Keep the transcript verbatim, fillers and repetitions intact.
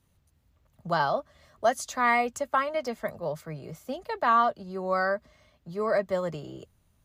Well, let's try to find a different goal for you. Think about your, your ability.